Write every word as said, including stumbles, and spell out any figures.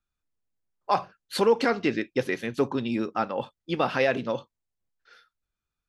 あ、ソロキャンってやつですね、俗に言う、あの、今流行りの。